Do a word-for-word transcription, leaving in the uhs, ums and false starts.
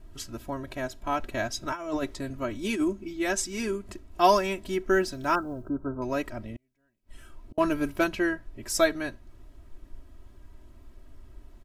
to the Formicast podcast, and I would like to invite you, yes you, to all ant keepers and non-ant keepers alike on a new journey. One of adventure, excitement,